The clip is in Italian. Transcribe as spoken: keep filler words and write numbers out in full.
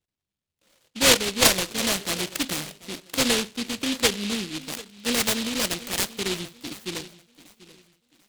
dove viene chiamata ad occuparsi come istitutrice di Luisa, una bambina dal carattere difficile.